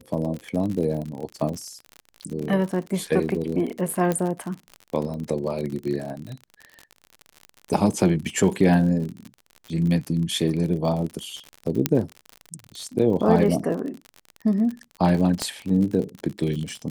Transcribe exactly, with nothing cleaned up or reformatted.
falan filan da yani o tarz e, Evet, evet distopik şeyleri bir eser zaten. falan da var gibi yani. Daha tabii birçok yani bilmediğim şeyleri vardır tabii de işte o Öyle hayvan işte. Hı hı. hayvan çiftliğini de bir duymuştum